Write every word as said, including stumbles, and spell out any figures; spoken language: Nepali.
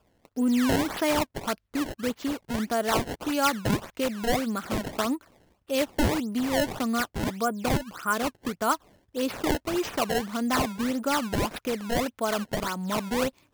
उन्नाइस सय छत्तिसदेखि अन्तर्राष्ट्रिय बास्केटबल महासङ्घ एफआइबीओसँग आबद्ध भारतसित एसियाकै सबैभन्दा दीर्घ बास्केटबल परम्परामध्ये